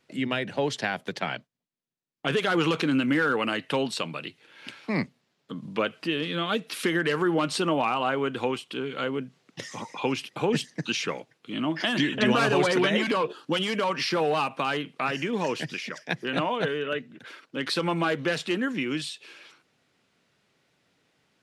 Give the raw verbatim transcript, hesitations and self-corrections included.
you might host half the time. I think I was looking in the mirror when I told somebody. Hmm. But, uh, you know, I figured every once in a while I would host uh, I would host host the show, you know. And, do you, do and by the way, today? when you don't when you don't show up, I, I do host the show, you know. like like some of my best interviews